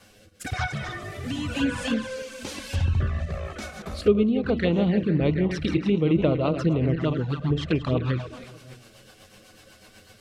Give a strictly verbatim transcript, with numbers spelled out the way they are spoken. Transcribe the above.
Slovenia का कहना है कि माइग्रेंट्स की इतनी बड़ी तादाद से निपटना बहुत मुश्किल काम है।